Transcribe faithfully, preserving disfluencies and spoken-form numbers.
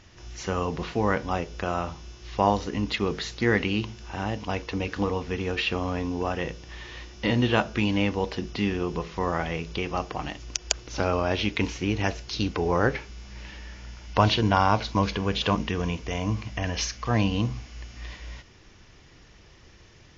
So before it like uh, falls into obscurity, I'd like to make a little video showing what it ended up being able to do before I gave up on it. So as you can see, it has a keyboard, a bunch of knobs, most of which don't do anything, and a screen.